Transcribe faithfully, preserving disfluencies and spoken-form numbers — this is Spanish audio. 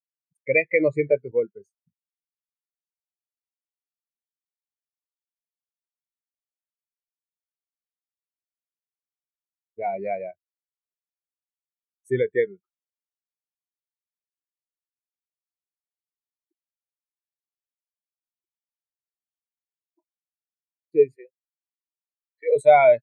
¿Crees que no siente tus golpes? Ya, ya, ya. Sí, lo entiendo. Sí, sí. Sí, o sea,